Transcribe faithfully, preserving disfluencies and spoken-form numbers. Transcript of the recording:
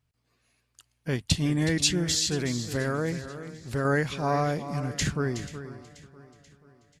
A teenager sitting very, very high in a tree.